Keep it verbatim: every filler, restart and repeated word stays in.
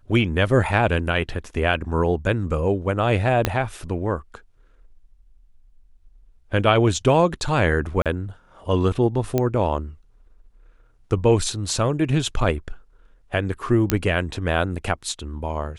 We never had a night at the Admiral Benbow when I had half the work. And I was dog-tired when, a little before dawn, the boatswain sounded his pipe, and the crew began to man the capstan bars.